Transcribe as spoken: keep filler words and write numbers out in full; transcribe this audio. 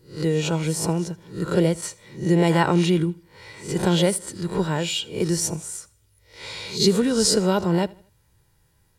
de George Sand, de Colette, de Maya Angelou. C'est un geste de courage et de sens. J'ai voulu recevoir dans la